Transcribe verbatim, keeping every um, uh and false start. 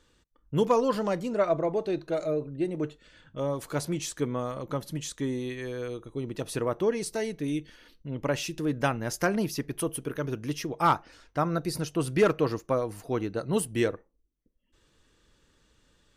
Ну, положим, один обработает где-нибудь в космическом, космической какой-нибудь обсерватории стоит и просчитывает данные. Остальные все пятьсот суперкомпьютеров для чего? А, там написано, что Сбер тоже входит. Да? Ну, Сбер.